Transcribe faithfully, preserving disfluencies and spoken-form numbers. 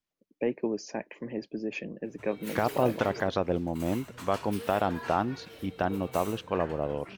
Baker was sacked from his position as the government's Cap altra casa del moment va comptar amb tants i tan notables col·laboradors.